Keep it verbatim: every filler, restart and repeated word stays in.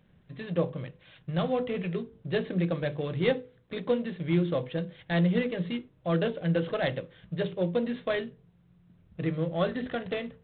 This is a document. Now what you have to do, just simply come back over here, click on this views option, and here you can see orders underscore item. Just open this file, remove all this content,